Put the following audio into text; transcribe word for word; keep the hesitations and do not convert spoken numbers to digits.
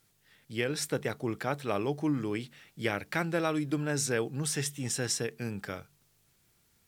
El stătea culcat la locul lui, iar candela lui Dumnezeu nu se stinsese încă.